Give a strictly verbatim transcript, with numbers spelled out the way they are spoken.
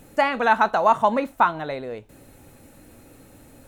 แจ้งไปแล้วครับแต่ว่าเขาไม่ฟังอะไรเลย